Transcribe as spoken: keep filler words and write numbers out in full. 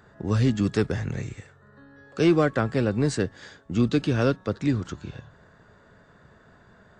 वही जूते पहन रही है। कई बार टांके लगने से जूते की हालत पतली हो चुकी है।